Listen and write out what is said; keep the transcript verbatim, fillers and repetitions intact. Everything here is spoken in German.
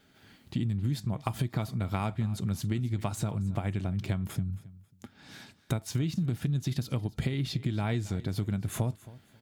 die in den Wüsten Nordafrikas und Arabiens um das wenige Wasser und Weideland kämpfen. Dazwischen befindet sich das europäische Geleise, der sogenannte Fort